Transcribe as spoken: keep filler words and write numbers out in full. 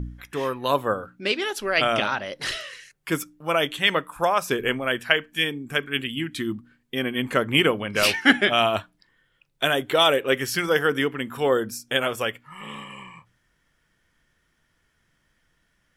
backdoor lover. Maybe that's where I uh, got it. Because when I came across it and when I typed in typed it into YouTube in an incognito window, uh, and I got it, like as soon as I heard the opening chords, and I was like,